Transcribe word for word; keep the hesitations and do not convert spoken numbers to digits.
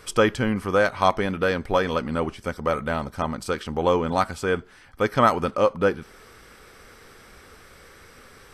Stay tuned for that. Hop in today and play and let me know what you think about it down in the comment section below. And like I said, if they come out with an updated